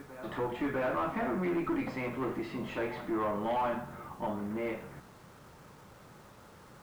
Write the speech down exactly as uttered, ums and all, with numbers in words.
I'll talk to you about it. I found a really good example of this in Shakespeare Online on the net.